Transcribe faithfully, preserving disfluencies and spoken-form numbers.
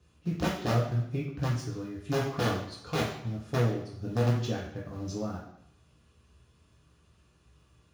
He ducked out and ate pensively a few crumbs caught in the folds of the knitted jacket on his lap.